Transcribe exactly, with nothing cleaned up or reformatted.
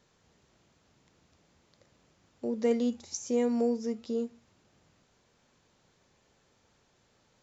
удалить все музыки